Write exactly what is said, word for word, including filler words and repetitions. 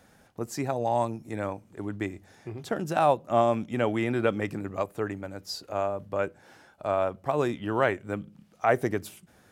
Let's see how long, you know, it would be. Mm-hmm. Turns out, um, you know, we ended up making it about thirty minutes, uh, but uh, probably, you're right. The, I think it's